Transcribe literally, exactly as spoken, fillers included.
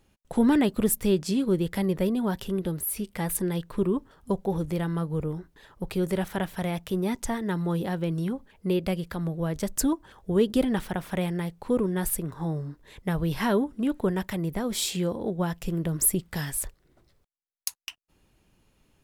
Kuma Naikuru stage gũthiĩ kanitha-inĩ wa Kingdom Seekers Naikuru ũkũhũthĩra magũrũ. Ũkĩhũthĩra barabara ya Kenyatta na Moi Avenue nĩ ndagĩka mũgwanja tu wĩingĩre na barabara ya Nakuru Nursing Home. Na wĩ hau nĩ ũkuona kanitha ũcio wa Kingdom Seekers.